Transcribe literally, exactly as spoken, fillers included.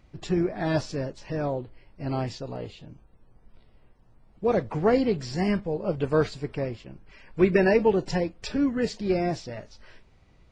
the two assets held in isolation. What a great example of diversification. We've been able to take two risky assets,